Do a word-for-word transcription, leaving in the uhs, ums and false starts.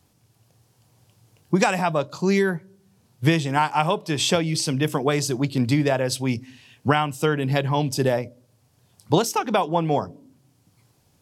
We got to have a clear vision. I, I hope to show you some different ways that we can do that as we round third and head home today. But let's talk about one more.